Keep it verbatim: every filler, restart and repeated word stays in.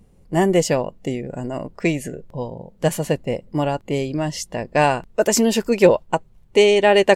何でしょうっていうあのクイズを出させてもらっていましたが、私の職業当てられた